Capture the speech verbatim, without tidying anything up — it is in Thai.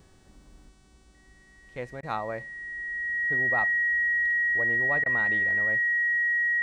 เคสเมื่อเช้าเว้ยคือกูแบบวันนี้กูว่าจะมาดีแล้วนะเว้ย